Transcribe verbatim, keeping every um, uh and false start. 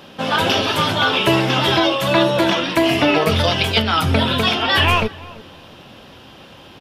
Puro Sonic yan ah.